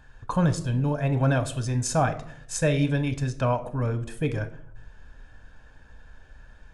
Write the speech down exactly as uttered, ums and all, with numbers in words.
Coniston nor anyone else was in sight, save Anita's dark-robed figure.